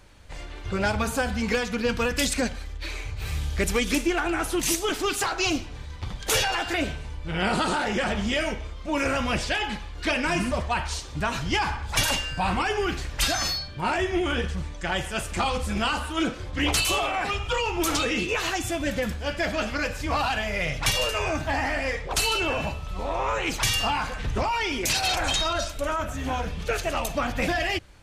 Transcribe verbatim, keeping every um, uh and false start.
Până ar mă sar din grajdurile împărătești că... că-ți voi gândi la nasul cu vârful sabiei până la trei. Ah, iar eu pun rămășag că n-ai să o faci. Da? Ia! Ba mai mult! Da. Mai mult! Că ai să-ți cauți nasul prin corpul drumului! Ia, hai să vedem! Te văd, vrățioare! Unu! Unu! Doi! Ah, doi! Stați, fraților! Dă-te la o parte! Verei!